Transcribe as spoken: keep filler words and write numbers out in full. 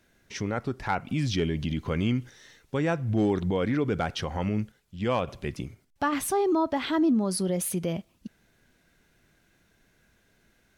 خشونت و تبعیض جلوگیری کنیم، باید بردباری رو به بچه هامون یاد بدیم. بحثای ما به همین موضوع رسیده.